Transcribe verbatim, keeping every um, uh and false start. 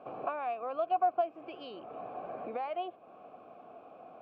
Alright, we're looking for places to eat. You ready?